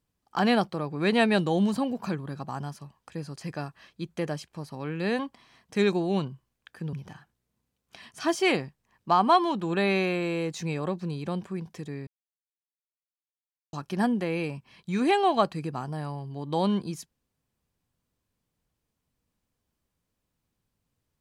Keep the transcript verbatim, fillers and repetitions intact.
안 해놨더라고요. 왜냐하면 너무 선곡할 노래가 많아서. 그래서 제가 이때다 싶어서 얼른 들고 온 그 노래입니다. 사실 마마무 노래 중에 여러분이 이런 포인트를 같긴 한데 유행어가 되게 많아요. 뭐 넌 is